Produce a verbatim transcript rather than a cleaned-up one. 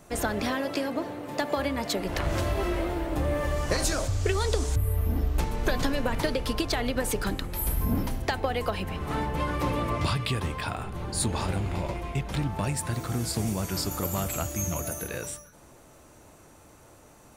संध्या आरती हम तापर नाच गीत रुहतु प्रथमे बाट देखिकी चलवा शिखतु तापर कहिबे। भाग्यरेखा शुभारंभ एप्रिल बाईस तारिख सोमवार शुक्रवार राति नौटा तीस।